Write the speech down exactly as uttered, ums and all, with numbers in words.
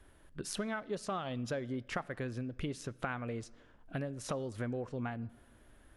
But swing out your signs, O ye traffickers in the peace of families, and in the souls of immortal men.